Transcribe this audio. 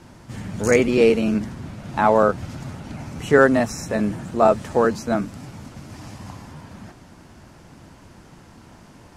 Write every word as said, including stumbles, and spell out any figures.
radiating our pureness and love towards them.